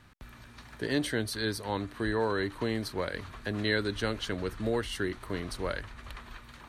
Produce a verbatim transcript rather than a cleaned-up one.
The entrance is on Priory, Queensway, and near the junction with Moore Street, Queensway.